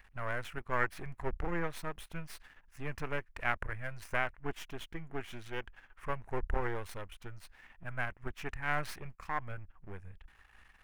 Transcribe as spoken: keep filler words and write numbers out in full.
Now, as regards incorporeal substance, the intellect apprehends that which distinguishes it from corporeal substance, and that which it has in common with it.